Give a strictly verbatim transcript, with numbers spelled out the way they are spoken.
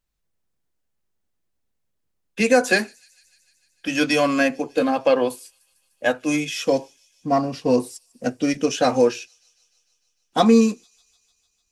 ঠিক আছে, তুই যদি অন্যায় করতে না পারোস, এতই সৎ মানুষ হোস, এতই তো সাহস, আমি